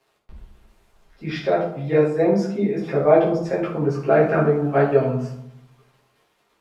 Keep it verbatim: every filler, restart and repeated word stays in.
Die Stadt Wjasemski ist Verwaltungszentrum des gleichnamigen Rajons.